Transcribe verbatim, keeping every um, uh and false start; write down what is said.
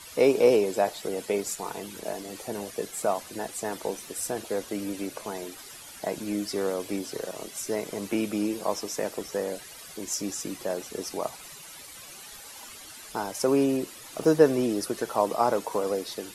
A A is actually a baseline, an antenna with itself, and that samples the center of the U V plane at U zero, V zero. And B B also samples there, and C C does as well. Uh, so we, other than these, which are called autocorrelation,